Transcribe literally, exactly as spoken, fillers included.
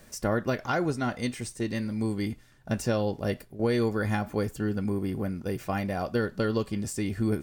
started. Like, I was not interested in the movie until like way over halfway through the movie when they find out they're they're looking to see who